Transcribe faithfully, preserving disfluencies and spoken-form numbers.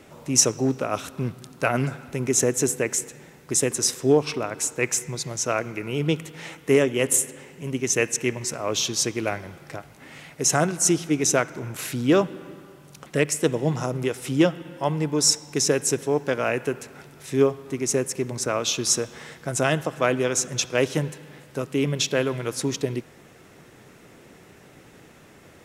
dieser Gutachten dann den Gesetzestext, Gesetzesvorschlagstext, muss man sagen, genehmigt, der jetzt in die Gesetzgebungsausschüsse gelangen kann. Es handelt sich, wie gesagt, um vier Texte. Warum haben wir vier Omnibusgesetze vorbereitet für die Gesetzgebungsausschüsse? Ganz einfach, weil wir es entsprechend der Themenstellung und der Zuständigkeit